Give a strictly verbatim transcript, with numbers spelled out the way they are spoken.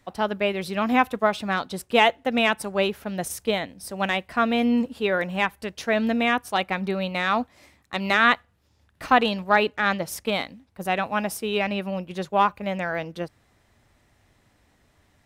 I'll tell the bathers, you don't have to brush them out. Just get the mats away from the skin. So when I come in here and have to trim the mats like I'm doing now, I'm not cutting right on the skin because I don't want to see any of them when you're just walking in there and just